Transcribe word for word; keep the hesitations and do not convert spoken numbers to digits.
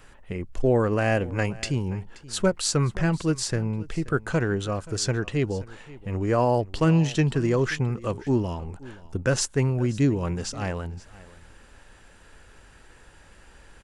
A poor lad of nineteen swept some pamphlets and paper cutters off the center table, and we all plunged into the ocean of oolong, the best thing we do on this island.